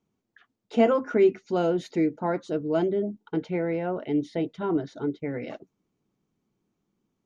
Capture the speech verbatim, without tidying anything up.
Kettle Creek flows through parts of London, Ontario and Saint Thomas, Ontario.